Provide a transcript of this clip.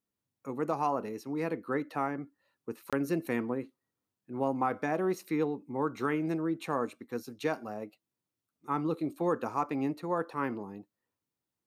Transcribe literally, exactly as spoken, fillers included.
over the holidays, and we had a great time with friends and family. And while my batteries feel more drained than recharged because of jet lag, I'm looking forward to hopping into our timeline